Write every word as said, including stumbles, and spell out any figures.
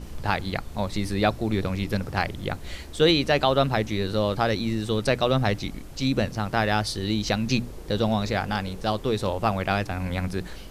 不太一样哦。其实要顾虑的东西真的不太一样。所以在高端牌局的时候，他的意思是说，在高端牌局基本上大家实力相近的状况下，那你知道对手的范围大概长什么样子。